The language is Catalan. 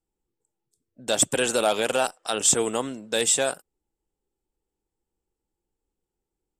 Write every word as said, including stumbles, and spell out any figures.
Després de la guerra, el seu nom deixa